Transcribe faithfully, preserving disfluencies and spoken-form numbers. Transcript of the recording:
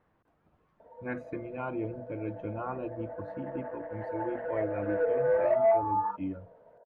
Nel seminario interregionale di Posillipo conseguì poi la licenza in teologia.